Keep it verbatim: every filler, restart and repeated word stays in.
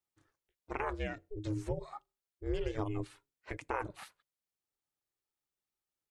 prawie dwóch milionów hektarów.